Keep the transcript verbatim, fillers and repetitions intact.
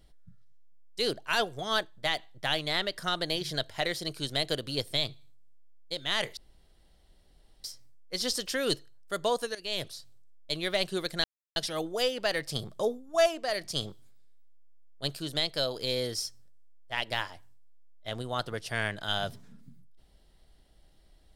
Dude, I want that dynamic combination of Pettersson and Kuzmenko to be a thing. It matters. It's just the truth for both of their games. And your Vancouver Canucks are a way better team. A way better team when Kuzmenko is that guy. And we want the return of